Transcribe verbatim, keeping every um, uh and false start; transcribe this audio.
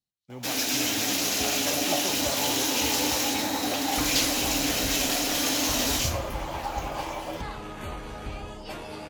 Meu